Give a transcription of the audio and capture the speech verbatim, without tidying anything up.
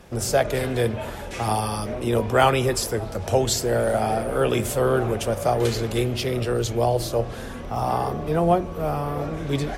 In the second, and um, you know, Brownie hits the, the post there uh, early third, which I thought was a game changer as well. So um, you know what, um, we did